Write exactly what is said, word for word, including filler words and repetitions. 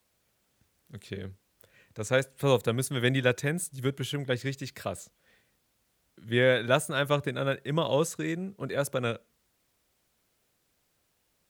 Okay. Das heißt, pass auf, da müssen wir, wenn die Latenz, die wird bestimmt gleich richtig krass. Wir lassen einfach den anderen immer ausreden und erst bei einer